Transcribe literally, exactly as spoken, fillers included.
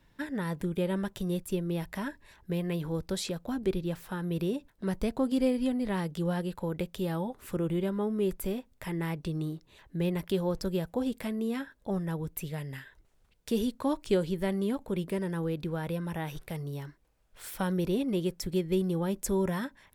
Na athuri arĩa makinyĩtie mĩaka mena ihoto cia kwambĩrĩria bamĩrĩ matekũgirĩrĩrio nĩ rangi wa gĩkonde kĩao, bũrũri ũrĩa maumĩte kana ndini, mena kĩhoto gĩa kũhikania ona gũtigana. Kĩhiko kĩohithanio kũringana na wendi wa arĩa marahikania. Bamĩrĩ nĩ gĩtugĩ thĩinĩ wa itũũra